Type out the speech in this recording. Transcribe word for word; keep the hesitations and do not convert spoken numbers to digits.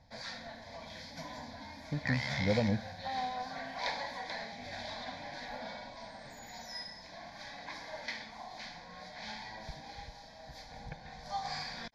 Все, я домой.